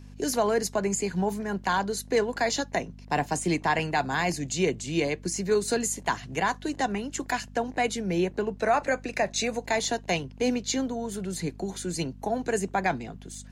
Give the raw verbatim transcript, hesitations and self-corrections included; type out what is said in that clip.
e os valores podem ser movimentados pelo Caixa Tem. Para facilitar ainda mais o dia a dia, é possível solicitar gratuitamente o cartão Pé de Meia pelo próprio aplicativo Caixa Tem, permitindo o uso dos recursos em compras e pagamentos.